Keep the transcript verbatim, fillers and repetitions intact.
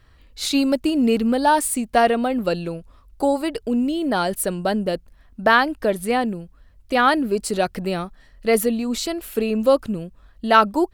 ਸ਼੍ਰੀਮਤੀ ਨਿਰਮਲਾ ਸੀਤਾਰਮਣ ਵੱਲੋਂ ਕੋਵਿਡ ਉੱਨੀ ਨਾਲ ਸਬੰਧਤ ਬੈਂਕ ਕਰਜ਼ਿਆਂ ਨੂੰ ਧਿਆਨ ਵਿੱਚ ਰੱਖਦਿਆਂ ਰੈਜ਼ੋਲੂਸ਼ਨ ਫਰੇਮਵਰਕ ਨੂੰ ਲਾਗੂ